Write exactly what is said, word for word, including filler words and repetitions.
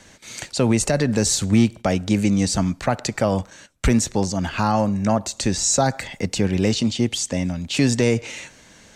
So we started this week by giving you some practical principles on how not to suck at your relationships. Then on Tuesday,